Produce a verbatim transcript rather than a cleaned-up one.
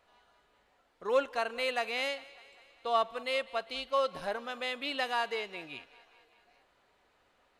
Role करने लगे तो अपने पति को धर्म में भी लगा दे देंगी।